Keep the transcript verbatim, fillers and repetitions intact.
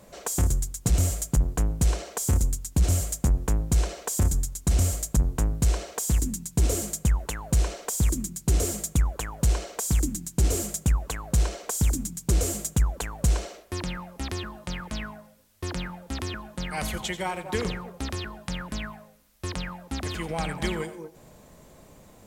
That's what you gotta do if you wanna do it.